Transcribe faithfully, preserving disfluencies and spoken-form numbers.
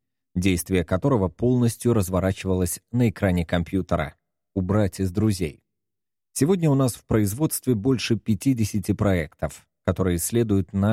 действие которого полностью разворачивалось на экране компьютера. Убрать из друзей. Сегодня у нас в производстве больше пятидесяти проектов, которые исследуют на